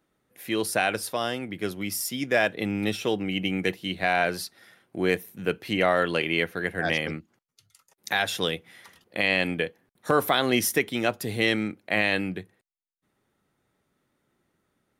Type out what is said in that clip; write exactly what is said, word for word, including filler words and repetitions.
feel satisfying because we see that initial meeting that he has with the P R lady. I forget her Ashley. name. Ashley. And her finally sticking up to him and